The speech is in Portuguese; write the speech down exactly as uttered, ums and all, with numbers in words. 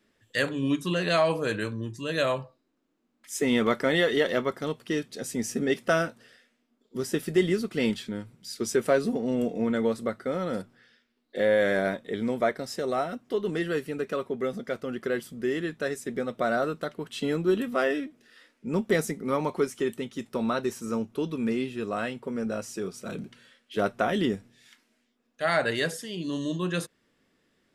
É muito legal, velho. É muito legal. Sim, é bacana e é, e é bacana porque, assim, você meio que tá. Você fideliza o cliente, né? Se você faz um, um um negócio bacana, é, ele não vai cancelar, todo mês vai vindo aquela cobrança no cartão de crédito dele, ele tá recebendo a parada, tá curtindo, ele vai. Não pensa, em- não é uma coisa que ele tem que tomar decisão todo mês de ir lá e encomendar seu, sabe? Já tá ali. Cara, e assim, no mundo onde as